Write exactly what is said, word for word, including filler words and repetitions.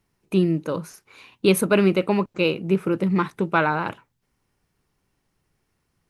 tintos. Y eso permite como que disfrutes más tu paladar.